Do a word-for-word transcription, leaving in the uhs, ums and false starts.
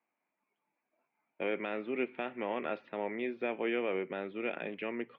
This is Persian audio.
و به منظور فهم آن از تمامی زوایا و به منظور انجام